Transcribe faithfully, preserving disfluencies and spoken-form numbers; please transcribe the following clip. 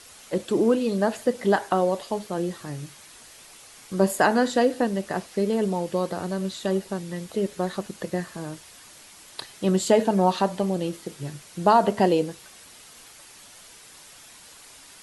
تقولي لنفسك لأ واضحة وصريحة يعني. بس انا شايفة انك قفلي الموضوع ده، انا مش شايفة ان انت رايحة في اتجاه، يعني مش شايفة ان هو حد مناسب يعني بعد كلامك.